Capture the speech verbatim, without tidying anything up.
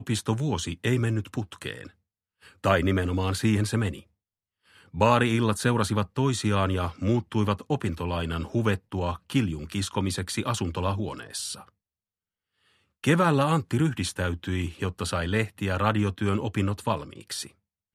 yliopistovuosi ei mennyt putkeen. Tai nimenomaan siihen se meni. Baari-illat seurasivat toisiaan ja muuttuivat opintolainan huvettua kiljun kiskomiseksi asuntolahuoneessa. Keväällä Antti ryhdistäytyi, jotta sai lehti- ja radiotyön opinnot valmiiksi.